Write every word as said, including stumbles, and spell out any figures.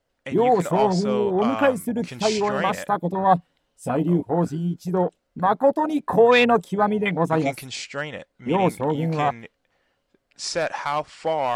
要相互お迎えする機会を得ましたことは、在留邦人一同誠に光栄の極みでございます。要証言は